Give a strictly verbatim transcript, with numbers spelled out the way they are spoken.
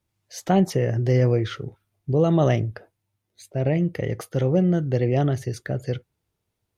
Станція, де я вийшов, була маленька, старенька, як старовинна дерев'яна сільська церква.